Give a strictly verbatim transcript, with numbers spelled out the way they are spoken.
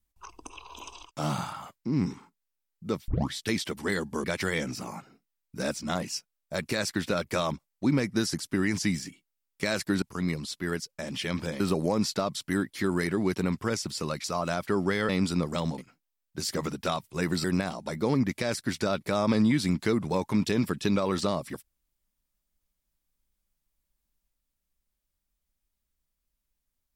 Ah, mmm. The first taste of rare burger got your hands on. That's nice. At Caskers dot com, we make this experience easy. Caskers Premium Spirits and Champagne is a one-stop spirit curator with an impressive selection sought-after rare names in the realm of. Discover the top flavors are now by going to Caskers dot com and using code welcome ten for ten dollars off your.